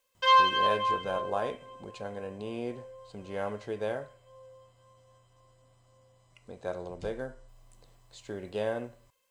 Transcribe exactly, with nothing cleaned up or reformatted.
to the edge of that light, which I'm going to need some geometry there. Make that a little bigger. Extrude again.